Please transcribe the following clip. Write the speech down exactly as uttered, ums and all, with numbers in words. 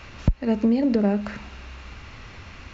ратмир дурак